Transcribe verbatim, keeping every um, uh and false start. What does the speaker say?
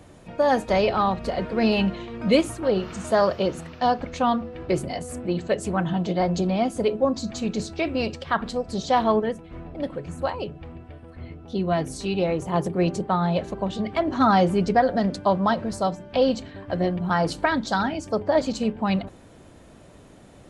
Thursday after agreeing this week to sell its Ergotron business. The F T S E one hundred engineer said it wanted to distribute capital to shareholders in the quickest way. Keywords Studios has agreed to buy Forgotten Empires, the development of Microsoft's Age of Empires franchise, for thirty-two point